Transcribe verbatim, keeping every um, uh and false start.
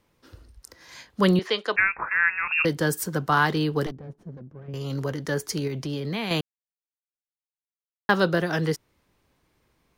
When you think about what it does to the body, what it does to the brain, what it does to your D N A, have a better understanding